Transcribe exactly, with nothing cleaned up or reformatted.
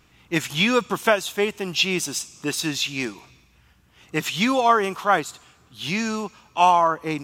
If you have professed faith in Jesus, this is you. If you are in Christ, you are a